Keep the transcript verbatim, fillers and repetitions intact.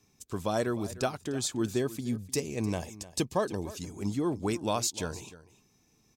Provider with doctors who are there for you day and night to partner with you in your weight loss journey.